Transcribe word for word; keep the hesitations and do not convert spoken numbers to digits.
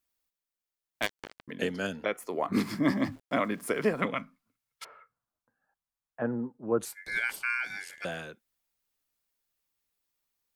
Amen. That's the one. I don't need to say the other one. And what's that